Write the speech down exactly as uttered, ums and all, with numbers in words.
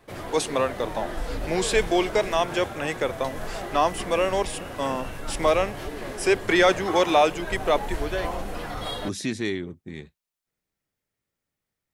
को स्मरण करता हूँ। मुँह से बोलकर नाम जप नहीं करता हूँ। नाम स्मरण और स्मरण से प्रियाजू और लालजू की प्राप्ति हो जाएगी। उसी से ही होती है।